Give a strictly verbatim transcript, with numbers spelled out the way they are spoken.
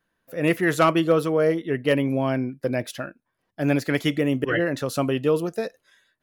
And if your zombie goes away, you're getting one the next turn. And then it's going to keep getting bigger right. until somebody deals with it.